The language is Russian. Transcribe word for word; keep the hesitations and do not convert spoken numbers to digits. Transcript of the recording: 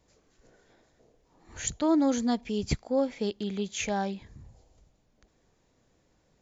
что нужно пить кофе или чай